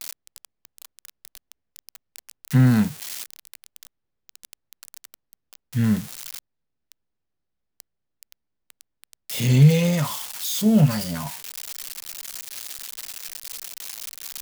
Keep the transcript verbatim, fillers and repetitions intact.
うん。うん。へえ、あ、そうなんや。